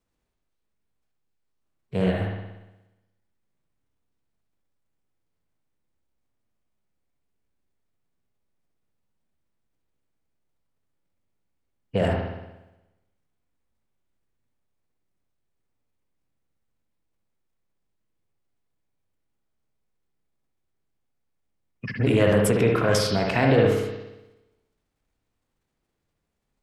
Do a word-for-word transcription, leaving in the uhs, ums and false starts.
Yeah. Yeah. Yeah, that's a good question. I kind of